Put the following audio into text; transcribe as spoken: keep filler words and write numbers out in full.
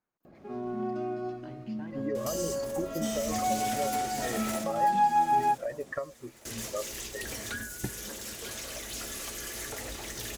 Die Johannes Buchenberg eine Campusdemokratie dargestellt.